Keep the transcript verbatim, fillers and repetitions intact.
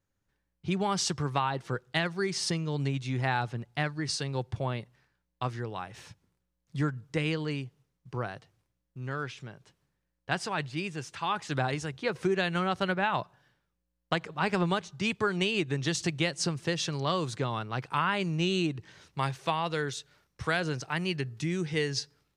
He wants to provide for every single need you have in every single point of your life. Your daily bread, nourishment. That's why Jesus talks about it. He's like, you have food I know nothing about. Like, I have a much deeper need than just to get some fish and loaves going. Like, I need my Father's presence. I need to do his